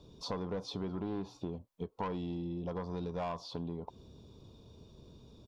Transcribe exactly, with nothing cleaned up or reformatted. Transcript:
so dei prezzi per i turisti e poi la cosa delle tasse lì che